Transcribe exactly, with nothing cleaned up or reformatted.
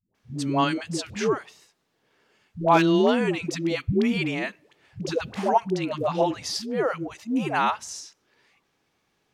to moments of truth. By learning to be obedient to the prompting of the Holy Spirit within us,